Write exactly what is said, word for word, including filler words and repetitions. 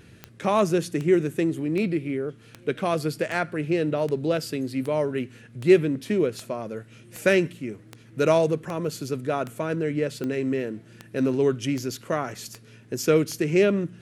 Cause us to hear the things we need to hear, to cause us to apprehend all the blessings You've already given to us, Father. Thank You that all the promises of God find their yes and amen in the Lord Jesus Christ. And so it's to Him